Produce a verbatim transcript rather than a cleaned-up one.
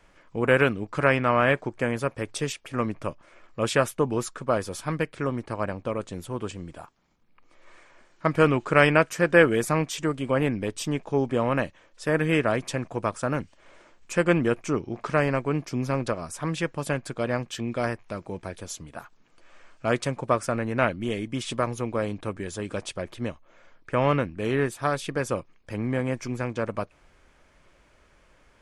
오렐은 우크라이나와의 국경에서 백칠십 킬로미터, 러시아 수도 모스크바에서 삼백 킬로미터가량 떨어진 소도시입니다. 한편 우크라이나 최대 외상치료기관인 메치니코우 병원의 세르히이 라이첸코 박사는 최근 몇 주 우크라이나군 중상자가 삼십 퍼센트가량 증가했다고 밝혔습니다. 라이첸코 박사는 이날 미 에이비씨 방송과의 인터뷰에서 이같이 밝히며 병원은 매일 사십에서 백 명의 중상자를 받